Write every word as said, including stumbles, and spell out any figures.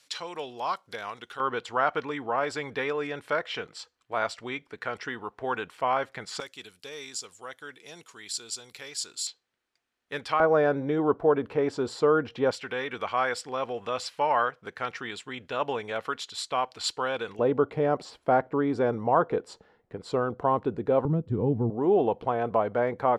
total lockdown to curb its rapidly rising daily infections. Last week, the country reported five consecutive days of record increases in cases. In Thailand, new reported cases surged yesterday to the highest level thus far. The country is redoubling efforts to stop the spread in labor camps, factories, and markets. Concern prompted the government to overrule a plan by Bangkok